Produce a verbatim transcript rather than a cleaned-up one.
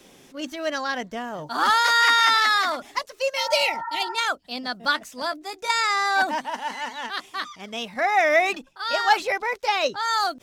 We threw in a lot of dough. Oh! That's a female deer! I know, and the bucks love the dough. And they heard oh. it was your birthday. Oh,